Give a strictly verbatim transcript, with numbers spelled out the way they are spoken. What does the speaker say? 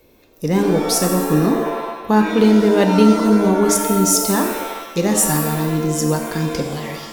era ng'okusaba kuno kwakulemberwa Dinkoni wa Westminster era Ssaabalabirizi wa Canterbury.